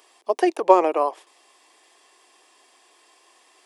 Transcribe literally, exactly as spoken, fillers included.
I'll take the bonnet off.